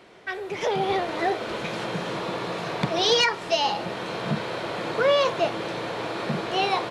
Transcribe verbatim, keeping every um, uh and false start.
I'm gonna look. Where is it? Where is it?